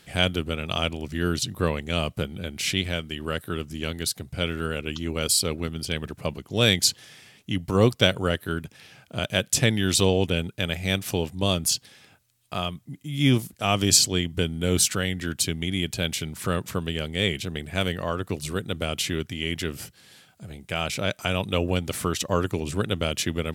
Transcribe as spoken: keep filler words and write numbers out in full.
had to have been an idol of yours growing up, and, and she had the record of the youngest competitor at a U S uh, women's amateur public links. You broke that record uh, at ten years old and, and a handful of months. Um, you've obviously been no stranger to media attention from, from a young age. I mean, having articles written about you at the age of, I mean, gosh, I, I don't know when the first article was written about you, but I'm